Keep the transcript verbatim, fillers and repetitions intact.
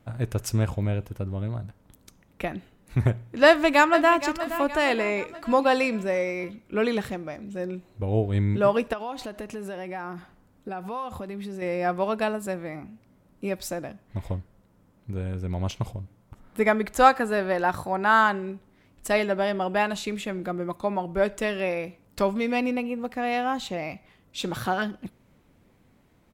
את עצמך אומרת את הדברים האלה. כן. וגם לדעת שתקופות האלה, כמו גלים, זה לא להילחם בהם. זה ברור. להוריד את הראש, לתת לזה רגע לעבור, אנחנו יודעים שזה יעבור הגל הזה ויהיה בסדר. נכון. זה, זה ממש נכון. זה גם מקצוע כזה, ולאחרונה יצא לי לדבר עם הרבה אנשים שהם גם במקום הרבה יותר טוב ממני, נגיד, בקריירה, ש, שמחר